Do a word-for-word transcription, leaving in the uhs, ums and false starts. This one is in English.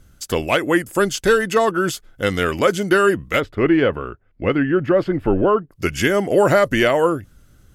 to lightweight French Terry joggers and their legendary best hoodie ever. Whether you're dressing for work, the gym, or happy hour,